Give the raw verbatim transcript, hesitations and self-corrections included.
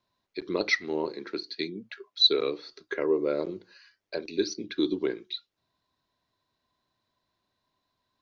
It much more interesting to observe the caravan and listen to the wind.